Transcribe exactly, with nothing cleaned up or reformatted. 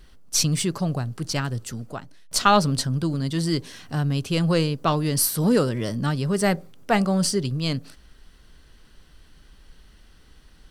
情绪控管不佳的主管，差到什么程度呢？就是呃每天会抱怨所有的人，然后也会在办公室里面